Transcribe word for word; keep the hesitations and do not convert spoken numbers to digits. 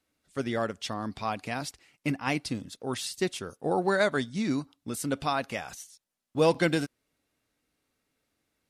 for the Art of Charm podcast in iTunes or Stitcher or wherever you listen to podcasts. Welcome to the